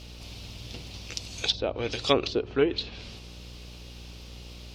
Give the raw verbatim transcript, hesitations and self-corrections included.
Let's start with the concert flute.